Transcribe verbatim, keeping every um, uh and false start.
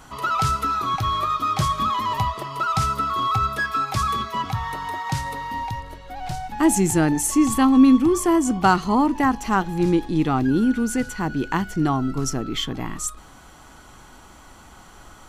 عزیزان، سیزدهمین روز از بهار در تقویم ایرانی روز طبیعت نامگذاری شده است.